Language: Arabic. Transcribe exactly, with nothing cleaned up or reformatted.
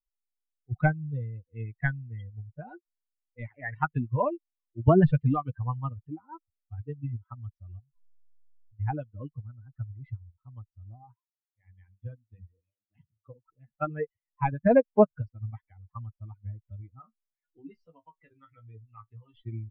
وكان كان ممتاز يعني حط الجول وبلشت اللعبه كمان مره تلعب. بعدين بيجي محمد صلاح. هلا بدي اقول لكم انا اكمل شيء عن محمد صلاح يعني عن جد صار لي هذا ثالث بودكاست انا بحكي عن محمد صلاح بهي الطريقه ولسه بفكر انه احنا ما نعطيهوش